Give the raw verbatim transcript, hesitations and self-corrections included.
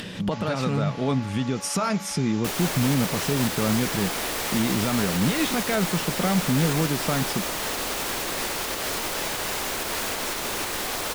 потрачено. Да, да, да, он введет санкции, и вот тут мы на последнем километре и, и замрем. Мне лично кажется, что Трамп не вводит санкции